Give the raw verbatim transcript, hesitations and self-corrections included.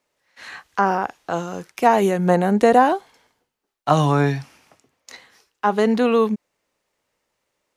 A uh, K je Menandera. Ahoj. A Vendulu